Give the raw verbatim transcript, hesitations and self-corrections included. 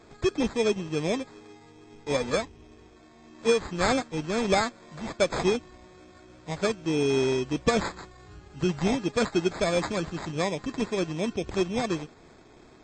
toutes les forêts du Vieux Monde, et ailleurs, et au final, eh bien, il a dispatché, en fait, des, des postes de guet, des postes d'observation alpha-sylvain dans toutes les forêts du monde pour prévenir des,